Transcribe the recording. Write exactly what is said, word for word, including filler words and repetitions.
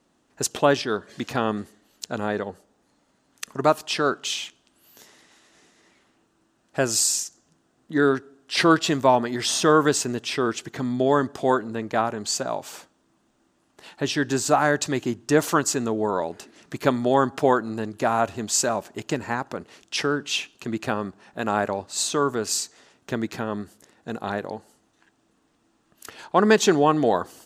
Has pleasure become an idol? What about the church? Has your church involvement, your service in the church become more important than God himself? Has your desire to make a difference in the world become more important than God himself? It can happen. Church can become an idol. Service can become an idol. I want to mention one more.